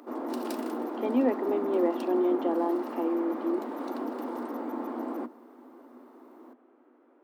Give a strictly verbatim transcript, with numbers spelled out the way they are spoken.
Can you recommend me a restaurant near Jalan Khairuddin?